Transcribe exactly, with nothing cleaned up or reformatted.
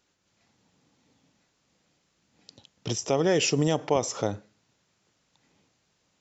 представляешь у меня пасха